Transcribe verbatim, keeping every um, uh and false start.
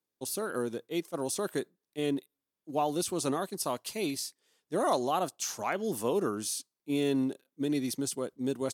or the Eighth Federal Circuit. And while this was an Arkansas case, there are a lot of tribal voters in many of these Midwestern